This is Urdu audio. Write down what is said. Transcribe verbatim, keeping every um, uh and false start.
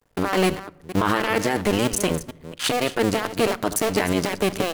والد مہاراجا دلیپ سنگھ شیر پنجاب کے لقب سے جانے جاتے تھے۔